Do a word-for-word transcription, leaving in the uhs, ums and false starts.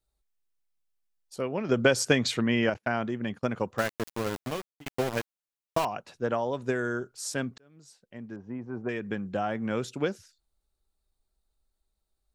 So one of the best things for me, I found even in clinical practice, was most people had thought that all of their symptoms and diseases they had been diagnosed with